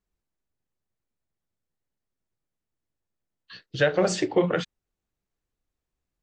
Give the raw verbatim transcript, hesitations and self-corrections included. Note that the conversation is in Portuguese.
Já classificou para